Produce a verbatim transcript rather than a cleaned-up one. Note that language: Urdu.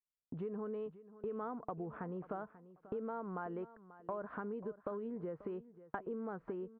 جنہوں نے امام ابو حنیفہ، امام مالک اور حمید الطویل جیسے ائمہ سے